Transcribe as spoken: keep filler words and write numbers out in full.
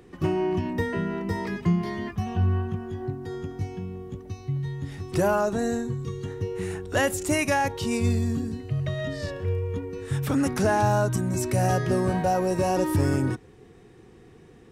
Darling, let's take our cues from the clouds in the sky blowing by without a thing